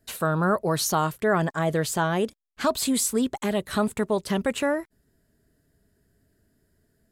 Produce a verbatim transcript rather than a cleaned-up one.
Firmer or softer on either side? Helps you sleep at a comfortable temperature?